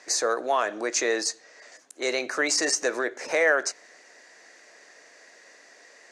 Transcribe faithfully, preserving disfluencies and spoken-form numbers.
Cert one, which is it increases the repair